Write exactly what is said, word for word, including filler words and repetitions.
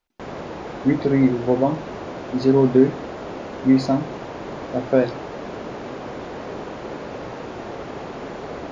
huit rue Vauban, zéro deux, huit cents, La Fère.